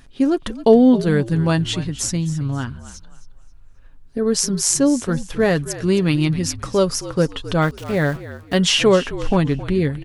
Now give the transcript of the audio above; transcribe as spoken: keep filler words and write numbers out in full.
He looked older than when she had seen him last. There were some silver threads gleaming in his close-clipped dark hair and short, pointed beard.